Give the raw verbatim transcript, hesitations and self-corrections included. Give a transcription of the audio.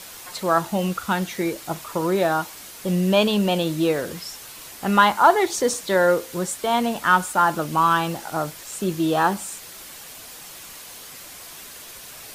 to our home country of Korea in many, many years. And my other sister was standing outside the line of C V S